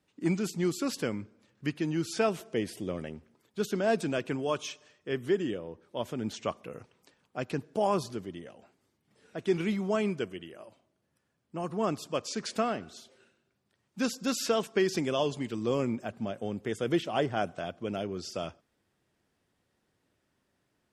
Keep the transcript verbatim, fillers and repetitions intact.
In this new system, we can use self-paced learning. Just imagine I can watch a video of an instructor. I can pause the video. I can rewind the video. Not once, but six times. This, this self-pacing allows me to learn at my own pace. I wish I had that when I was uh,